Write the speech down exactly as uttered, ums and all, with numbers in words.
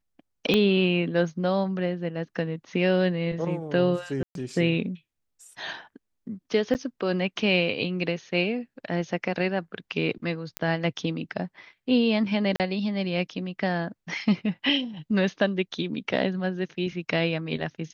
Y los nombres de las conexiones y Oh, todo, sí, sí, sí. sí. Yo se supone que ingresé a esa carrera porque me gusta la química y en general ingeniería química no es tan de química, es más de física y a mí la física